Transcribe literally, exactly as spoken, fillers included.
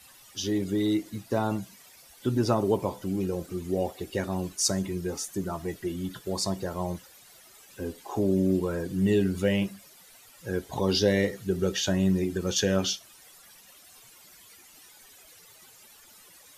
G V, I T A M, tous des endroits partout. Et là, on peut voir que quarante-cinq universités dans vingt pays, trois cent quarante euh, cours, euh, mille vingt euh, projets de blockchain et de recherche.